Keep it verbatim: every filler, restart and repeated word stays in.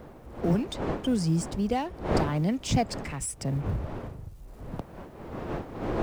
Und du siehst wieder deinen Chatkasten.